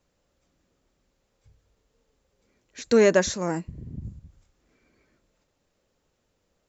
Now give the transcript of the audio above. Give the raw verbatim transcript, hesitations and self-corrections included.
что я дошла